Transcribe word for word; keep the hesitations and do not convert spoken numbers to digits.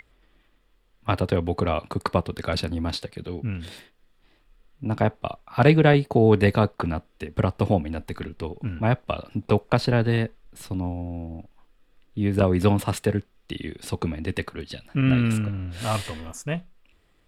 まあ、例えば僕らクックパッドって会社にいましたけど、うん、なんかやっぱあれぐらいこうでかくなってプラットフォームになってくると、うんまあ、やっぱどっかしらでそのユーザーを依存させてるっていう側面出てくるじゃないですか。うんあると思いますね。